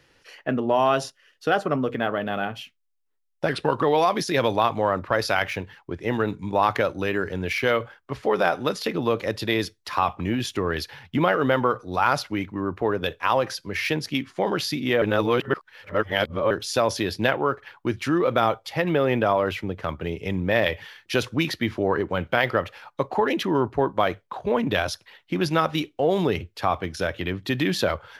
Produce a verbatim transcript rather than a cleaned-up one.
and the laws. So that's what I'm looking at right now, Ash. Thanks, Marco. We'll obviously have a lot more on price action with Imran Malaka later in the show. Before that, let's take a look at today's top news stories. You might remember last week we reported that Alex Mashinsky, former C E O of Celsius Network, withdrew about ten million dollars from the company in May, just weeks before it went bankrupt. According to a report by CoinDesk, he was not the only top executive to do so.